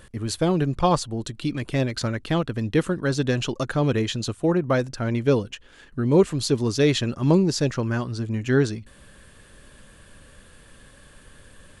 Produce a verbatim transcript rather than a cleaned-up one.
It was found impossible to keep mechanics on account of indifferent residential accommodations afforded by the tiny village, remote from civilization among the central mountains of New Jersey.